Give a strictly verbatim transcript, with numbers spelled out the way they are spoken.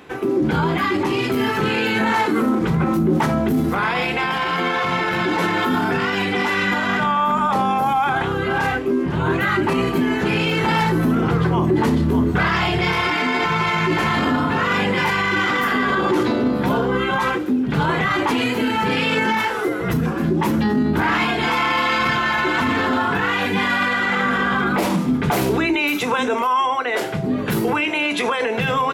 We need you in the morning. We need you in the noon.